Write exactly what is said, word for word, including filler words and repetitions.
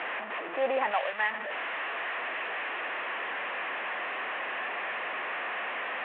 chưa đi Hà Nội mà.